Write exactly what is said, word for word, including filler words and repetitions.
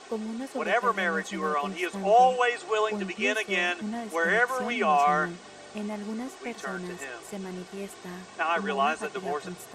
Whatever marriage you are on, He is always willing to begin again wherever we are. En algunas personas se manifiesta. Now I realize that divorce